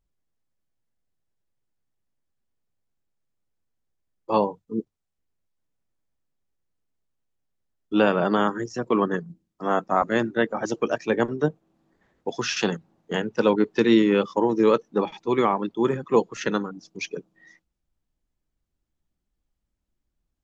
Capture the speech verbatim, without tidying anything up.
اه. لا لا، انا عايز اكل وانام. انا تعبان راجع، عايز اكل اكله جامده واخش انام. يعني انت لو جبت لي خروف دلوقتي ذبحته لي وعملته لي هاكله واخش انام، ما عنديش مشكله.